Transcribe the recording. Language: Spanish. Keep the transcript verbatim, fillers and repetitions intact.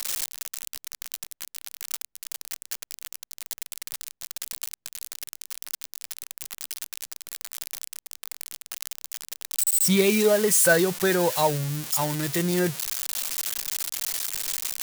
Sí he ido al estadio, pero aún, aún no he tenido